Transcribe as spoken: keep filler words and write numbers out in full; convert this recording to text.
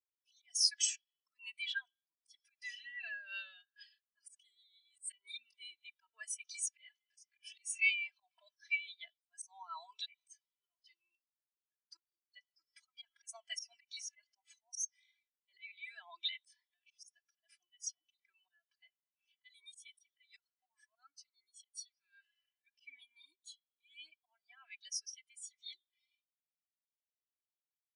Puis à ceux que je connais déjà un petit peu de vue, euh, parce qu'ils animent des, des paroisses églises vertes, parce que je les ai rencontrés il y a trois ans à Anglette, lors d'une toute, la toute première présentation d'église verte en France. Elle a eu lieu à Anglette, juste après la fondation, quelques mois après, à l'initiative d'ailleurs conjointe, une initiative œcuménique et en lien avec la société civile.